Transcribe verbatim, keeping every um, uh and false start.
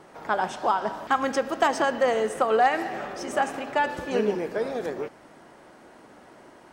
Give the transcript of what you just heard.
Ca la școală. Am început așa de solemn și s-a stricat filmul. Nu nimic, că e în regulă.